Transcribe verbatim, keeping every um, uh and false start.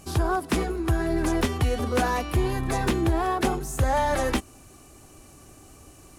Жовті мальви під блакитним небом серед